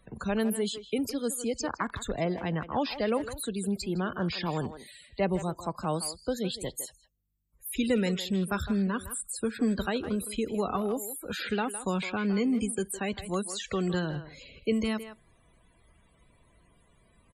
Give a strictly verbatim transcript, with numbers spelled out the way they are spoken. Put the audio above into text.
können sich Interessierte aktuell eine Ausstellung zu diesem Thema anschauen. Deborah Krockhaus berichtet. Viele Menschen wachen nachts zwischen drei und vier Uhr auf. Schlafforscher nennen diese Zeit Wolfsstunde. In der